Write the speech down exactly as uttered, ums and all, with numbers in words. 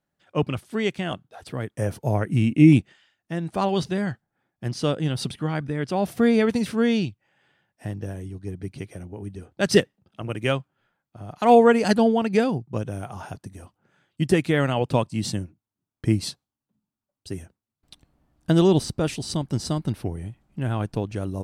Open a free account. That's right, F R E E. And follow us there. And so, you know, subscribe there. It's all free. Everything's free. And uh, you'll get a big kick out of what we do. That's it. I'm going to go. Uh, I already, I don't want to go, but uh, I'll have to go. You take care, and I will talk to you soon. Peace. See ya. And a little special something something for you. You know how I told you I love